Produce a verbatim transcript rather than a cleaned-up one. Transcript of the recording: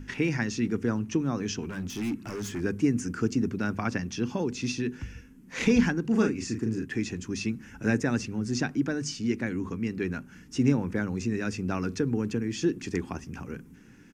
黑函是一个非常重要的一个手段之一。而随着电子科技的不断发展之后，其实黑函的部分也是跟着推陈出新。而在这样的情况之下，一般的企业该如何面对呢？今天我们非常荣幸的邀请到了郑博文郑律师，就这个话题讨论。